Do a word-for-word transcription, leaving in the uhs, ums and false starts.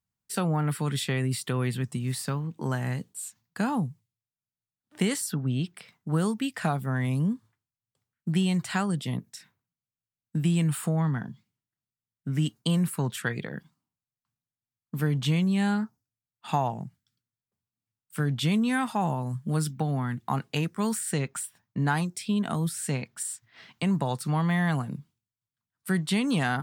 So wonderful to share these stories with you. So let's go. This week, we'll be covering the intelligent, the informer, the infiltrator, Virginia Hall. Virginia Hall was born on April sixth, nineteen oh six in Baltimore, Maryland. Virginia